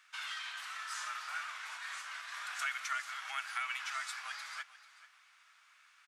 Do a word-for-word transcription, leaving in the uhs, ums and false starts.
The type of track that we want, how many tracks we'd like to pick.